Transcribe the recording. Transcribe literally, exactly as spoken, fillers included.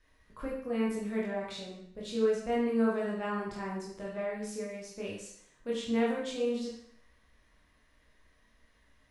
A quick glance in her direction, but she was bending over the valentines with a very serious face, which never changed